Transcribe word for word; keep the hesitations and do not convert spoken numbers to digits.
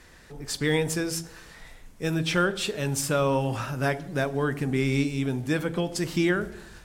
experiences in the church, and so that, that word can be even difficult to hear.